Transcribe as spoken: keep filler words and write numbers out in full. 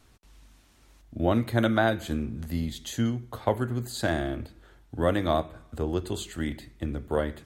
One can imagine these two covered with sand running up the little street in the bright